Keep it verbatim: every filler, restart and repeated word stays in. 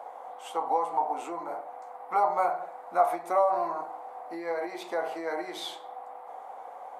στον κόσμο που ζούμε. Βλέπουμε να φυτρώνουν ιερείς και αρχιερείς